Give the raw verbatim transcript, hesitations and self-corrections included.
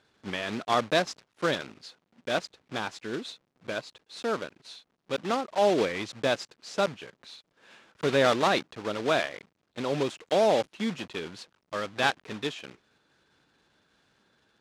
Men are best friends, best masters, best servants, but not always best subjects, for they are light to run away, and almost all fugitives are of that condition.